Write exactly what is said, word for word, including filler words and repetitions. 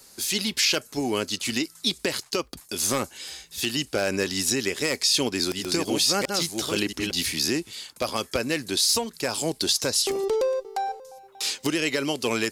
Philippe Chapeau, intitulé Hyper Top vingt. Philippe a analysé les réactions des auditeurs aux vingt titres les plus diffusés par un panel de cent quarante stations. Vous lirez également dans les